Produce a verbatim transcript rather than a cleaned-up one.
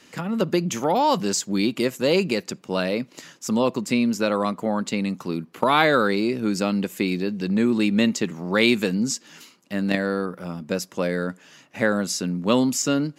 kind of the big draw this week if they get to play. Some local teams that are on quarantine include Priory, who's undefeated, the newly minted Ravens, and their uh, best player, Harrison Wilmson.